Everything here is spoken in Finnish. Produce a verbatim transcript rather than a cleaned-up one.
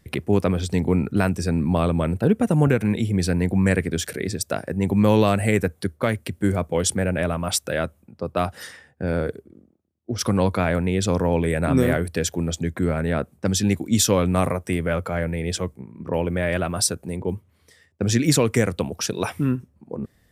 puhuu tämmöisestä niin kuin läntisen maailman tai ylipäätään modernin ihmisen niin kuin merkityskriisistä. Että niin kuin me ollaan heitetty kaikki pyhä pois meidän elämästä ja tota, uskonnollakaan ei ole niin iso rooli enää no. meidän yhteiskunnassa nykyään ja tämmöisillä niin kuin isoilla narratiiveilla ei ole niin iso rooli meidän elämässä, että niin kuin tämmöisillä isoilla kertomuksilla mm. on